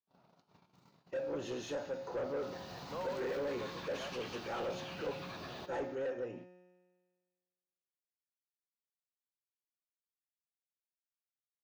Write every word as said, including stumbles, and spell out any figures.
It was as if it quivered, no, but really, this was the telescope vibrating.